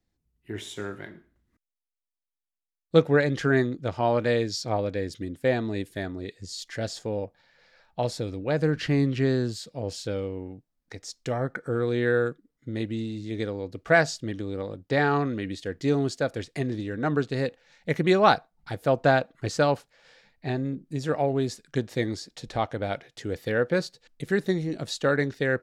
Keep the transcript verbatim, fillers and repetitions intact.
you're serving. Look, we're entering the holidays. Holidays mean family. Family is stressful. Also, the weather changes. Also, gets dark earlier. Maybe you get a little depressed. Maybe a little down. Maybe you start dealing with stuff. There's end of the year numbers to hit. It can be a lot. I felt that myself. And these are always good things to talk about to a therapist. If you're thinking of starting therapy,